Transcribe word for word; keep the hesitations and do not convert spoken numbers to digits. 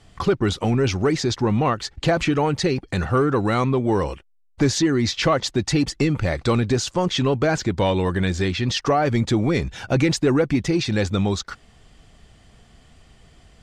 Clippers owner's racist remarks captured on tape and heard around the world. The series charts the tape's impact on a dysfunctional basketball organization striving to win against their reputation as the most